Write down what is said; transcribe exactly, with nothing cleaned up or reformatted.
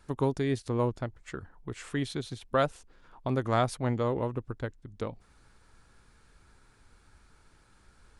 Difficulty is the low temperature, which freezes his breath on the glass window of the protective dome.